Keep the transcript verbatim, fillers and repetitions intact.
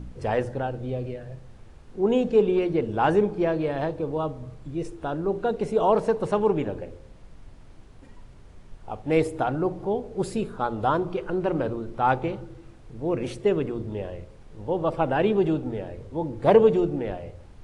जायज़ करार दिया गया है, उन्हीं के लिए ये लाजिम किया गया है कि वो अब इस ताल्लुक़ का किसी और से तसव्वुर भी न करें, अपने इस ताल्लुक़ को उसी ख़ानदान के अंदर महदूद, ताकि वो रिश्ते वजूद में आए, वो वफ़ादारी वजूद में आए, वो घर वजूद में आए,